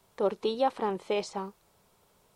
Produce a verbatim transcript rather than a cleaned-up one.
tortilla francesa,